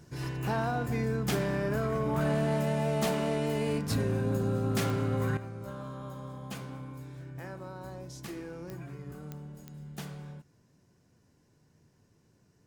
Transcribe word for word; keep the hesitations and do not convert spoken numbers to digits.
Have you been away too long? Am I still